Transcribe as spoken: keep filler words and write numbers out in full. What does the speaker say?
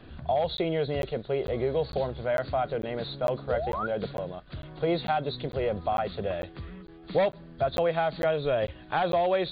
All seniors need to complete a Google form to verify if their name is spelled correctly on their diploma. Please have this completed by today. Well, that's all we have for you guys today. As always,